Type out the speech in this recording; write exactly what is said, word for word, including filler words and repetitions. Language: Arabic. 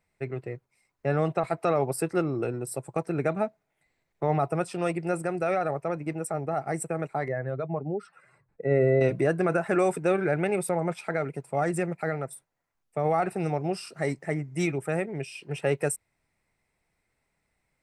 رجله تاني. يعني لو انت حتى لو بصيت لل- للصفقات اللي جابها، هو ما اعتمدش ان هو يجيب ناس جامده قوي، على ما اعتمد يجيب ناس عندها عايزه تعمل حاجه. يعني هو جاب مرموش، آه، بيقدم اداء حلو قوي في الدوري الالماني، بس هو ما عملش حاجه قبل كده، فهو عايز يعمل حاجه لنفسه. فهو عارف ان مرموش هي... هيديله، فاهم؟ مش مش هيكسب.